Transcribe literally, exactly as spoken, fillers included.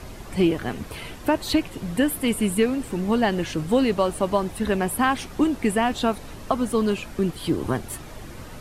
akzeptieren. Was schickt das Decision vom holländischen Volleyballverband für eine Message und Gesellschaft, aber sonnig und Jugend?